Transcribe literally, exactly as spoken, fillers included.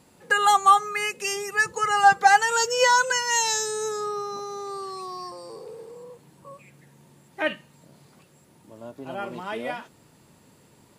මම්මේ කීර කරලා පැනලා ගියානේ. අර මායියා